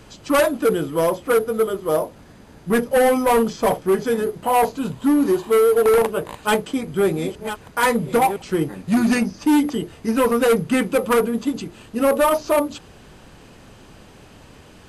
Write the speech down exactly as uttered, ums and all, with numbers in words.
strengthen as well, strengthen them as well, with all long suffering. So the pastors do this for all long time and keep doing it. And doctrine, using teaching. He's also saying give the brethren teaching. You know, there are some